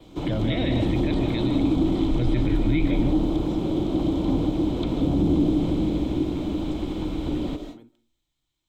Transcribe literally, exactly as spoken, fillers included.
Cabrear en este caso, que es lo que más te perjudica, ¿no?